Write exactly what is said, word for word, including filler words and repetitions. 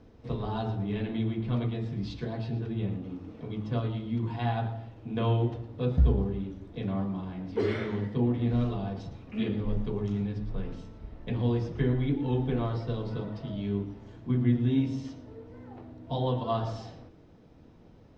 The lies of the enemy, we come against the distractions of the enemy, and we tell you, you have no authority in our minds. You have no authority in our lives. You have no authority in this place. And Holy Spirit, we open ourselves up to you. We release all of us